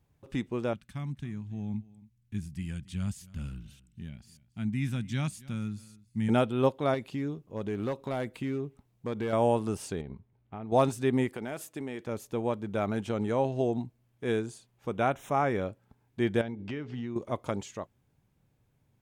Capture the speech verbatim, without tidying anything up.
people that come to your home is the adjusters. Yes. And these adjusters may not look like you, or they look like you, but they are all the same. And once they make an estimate as to what the damage on your home is for that fire, they then give you a construct.